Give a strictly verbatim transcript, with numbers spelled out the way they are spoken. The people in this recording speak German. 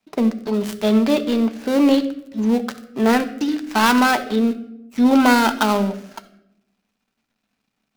Umstände in Phoenix wuchs Nancy Farmer in Yuma auf.